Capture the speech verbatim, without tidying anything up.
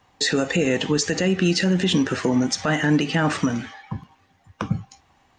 Who appeared was the debut television performance by Andy Kaufman.